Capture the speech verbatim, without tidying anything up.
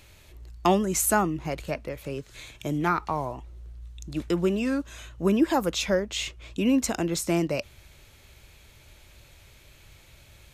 Only some had kept their faith, and not all. You, when you when you have a church, you need to understand that